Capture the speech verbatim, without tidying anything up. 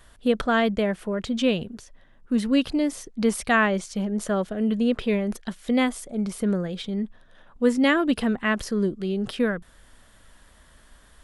He applied therefore to James, whose weakness, disguised to himself under the appearance of finesse and dissimulation, was now become absolutely incurable.